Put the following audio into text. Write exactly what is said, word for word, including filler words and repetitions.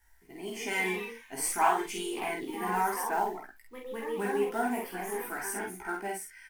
divination, astrology, and even our spell work. When we burn a candle for a certain purpose,